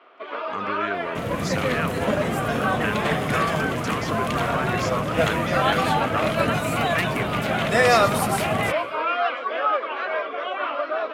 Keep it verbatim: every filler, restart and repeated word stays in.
Unbelievable. So yeah, well, and uh, tell us a bit more about yourself. Thank you. Yeah, yeah.